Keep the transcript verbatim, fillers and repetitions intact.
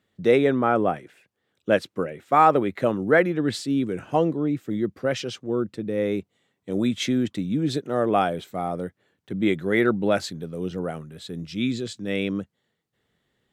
day in my life. Let's pray. Father, we come ready to receive and hungry for your precious word today, and we choose to use it in our lives, Father, to be a greater blessing to those around us. In Jesus' name,